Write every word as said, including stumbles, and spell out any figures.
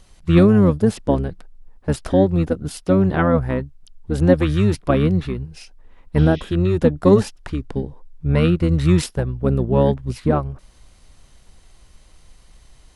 The owner of this bonnet has told me that the stone arrowhead was never used by Indians, and that he knew that ghost people made and used them when the world was young.